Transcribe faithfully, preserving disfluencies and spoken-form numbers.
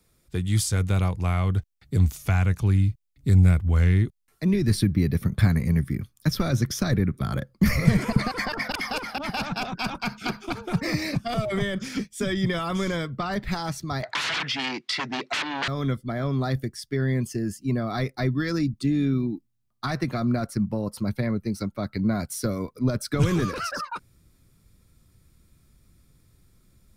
that you said that out loud, emphatically, in that way. I knew this would be a different kind of interview. That's why I was excited about it. Oh, man. So, you know, I'm going to bypass my allergy to the unknown of my own life experiences. You know, I, I really do. I think I'm nuts and bolts. My family thinks I'm fucking nuts. So let's go into this.